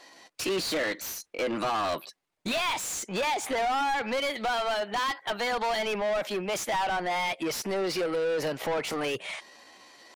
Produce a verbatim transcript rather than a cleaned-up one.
t-shirts involved. Yes, yes, there are. Minute, uh, not available anymore. If you missed out on that, you snooze, you lose, unfortunately.